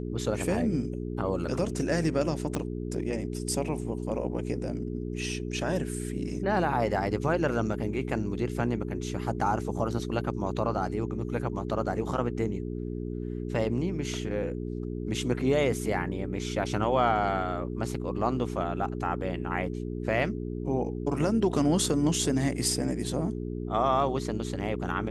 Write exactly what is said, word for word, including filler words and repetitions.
بص لك مش على حاجه. فاهم. هقول لك اداره الاهلي بقى لها فتره بت... يعني بتتصرف بغرابه كده، مش مش عارف في ايه. لا لا، عادي عادي. فايلر لما كان جه كان مدير فني، ما كانش حد عارفه خالص، الناس كلها كانت معترضه عليه والجماهير كلها كانت معترضه عليه وخرب الدنيا. فاهمني؟ مش مش مقياس يعني، مش عشان هو ماسك اورلاندو فلا تعبان، عادي. فاهم؟ هو اورلاندو كان وصل نص نهائي السنه دي صح؟ اه، وصل نص نهائي وكان عامل